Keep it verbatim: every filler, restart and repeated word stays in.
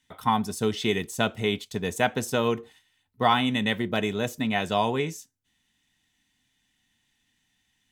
dot com's associated subpage to this episode. Brian and everybody listening, as always,